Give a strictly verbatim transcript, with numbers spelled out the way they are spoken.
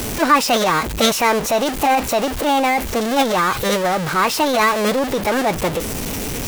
भाषया तेषां चरित्र चरित्रेण तुल्यया एव भाषया निरूपितं वर्तते।